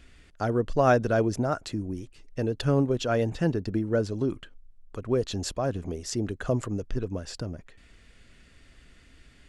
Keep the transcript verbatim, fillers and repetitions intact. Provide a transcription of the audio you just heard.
I replied that I was not too weak, in a tone which I intended to be resolute, but which, in spite of me, seemed to come from the pit of my stomach.